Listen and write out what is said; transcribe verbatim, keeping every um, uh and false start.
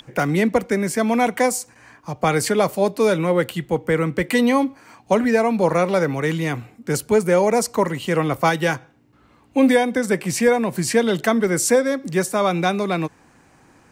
También pertenece a Monarcas. Apareció la foto del nuevo equipo, pero en pequeño olvidaron borrar la de Morelia. Después de horas corrigieron la falla. Un día antes de que hicieran oficial el cambio de sede, ya estaban dando la noticia.